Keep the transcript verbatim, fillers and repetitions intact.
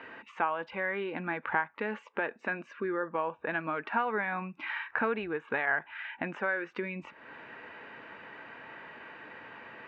solitary in my practice, but since we were both in a motel room, Cody was there, and so I was doing